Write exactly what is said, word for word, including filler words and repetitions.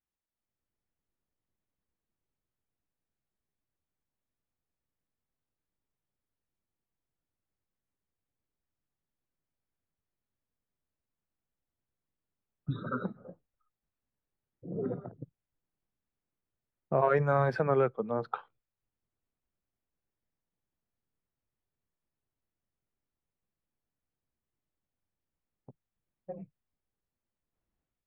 Ay, no, esa no la conozco.